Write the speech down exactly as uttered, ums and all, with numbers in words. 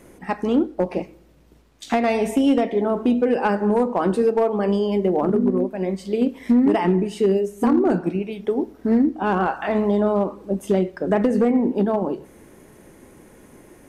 happening. Okay. And I see that, you know, people are more conscious about money and they want to grow financially. Mm. They're ambitious. Some are greedy too. Mm. Uh, and, you know, it's like, that is when, you know,